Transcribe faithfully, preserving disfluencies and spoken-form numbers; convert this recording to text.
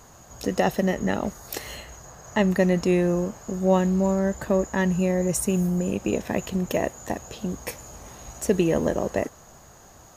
It's a definite no. I'm gonna do one more coat on here to see maybe if I can get that pink to be a little bit